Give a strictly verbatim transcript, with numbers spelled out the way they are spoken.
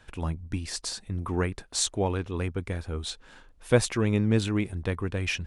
like beasts in great, squalid labor ghettos, festering in misery and degradation.